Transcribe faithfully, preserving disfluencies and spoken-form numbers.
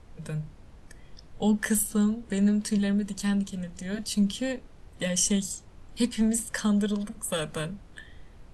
O kısım benim tüylerimi diken diken ediyor. Çünkü ya şey hepimiz kandırıldık zaten.